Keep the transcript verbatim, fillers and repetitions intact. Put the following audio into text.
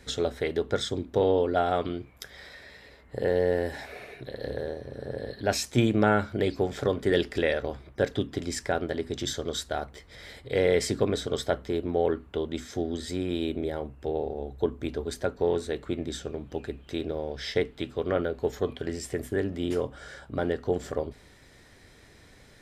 perso la fede, ho perso un po' la, eh, eh, la stima nei confronti del clero per tutti gli scandali che ci sono stati, e siccome sono stati molto diffusi mi ha un po' colpito questa cosa, e quindi sono un pochettino scettico non nel confronto dell'esistenza del Dio ma nel confronto